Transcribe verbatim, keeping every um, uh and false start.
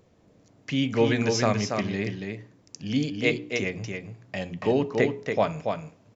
P. Govindasamy Pillai, Lee Ek Tieng, and Goh Teck Phuan.